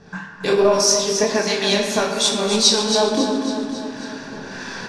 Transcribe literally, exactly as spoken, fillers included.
Eu gosto de ir pra academia, só que ultimamente eu não dou tudo.